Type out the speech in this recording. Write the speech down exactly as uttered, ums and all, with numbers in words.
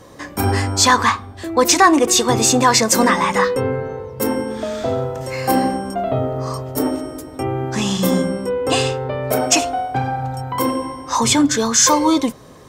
徐妖怪，我知道那个奇怪的心跳声从哪来的。嘿，这里好像只要稍微的